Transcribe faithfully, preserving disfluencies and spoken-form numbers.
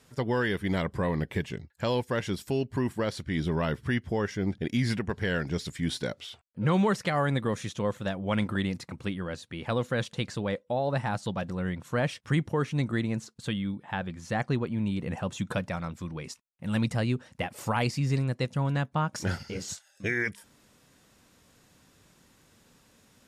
have to worry if you're not a pro in the kitchen. HelloFresh's foolproof recipes arrive pre-portioned and easy to prepare in just a few steps. No more scouring the grocery store for that one ingredient to complete your recipe. HelloFresh takes away all the hassle by delivering fresh, pre-portioned ingredients so you have exactly what you need and helps you cut down on food waste. And let me tell you, that fry seasoning that they throw in that box is...